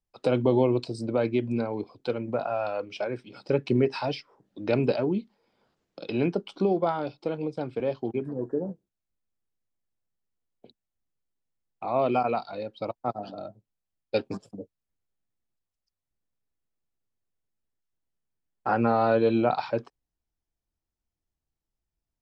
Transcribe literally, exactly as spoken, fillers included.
يحط لك بقى جوه البطاطس دي بقى جبنه، ويحط لك بقى مش عارف، يحط لك كميه حشو جامده قوي. اللي انت بتطلبه بقى يحط لك مثلا فراخ وجبنه وكده. اه لا لا، هي بصراحه كانت مفيدة. انا لا حت